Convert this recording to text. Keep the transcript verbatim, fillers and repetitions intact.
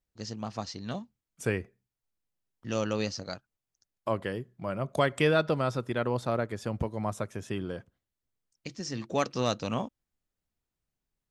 que es el más fácil, ¿no? Sí. Lo, lo voy a sacar. Ok, bueno. ¿Cuál, qué dato me vas a tirar vos ahora que sea un poco más accesible? Este es el cuarto dato, ¿no?